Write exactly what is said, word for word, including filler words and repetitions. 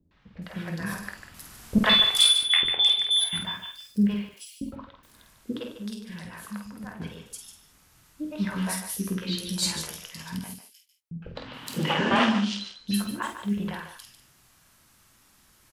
Benar. Gegen Verlassen dreht sie. Ich hoffe, diese Geschichte hat euch gefallen. Ich freue mich, schon bald wieder.